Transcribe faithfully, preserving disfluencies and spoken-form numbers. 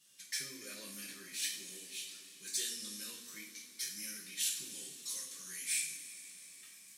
two elementary schools within the Mill Creek Community School Corporation.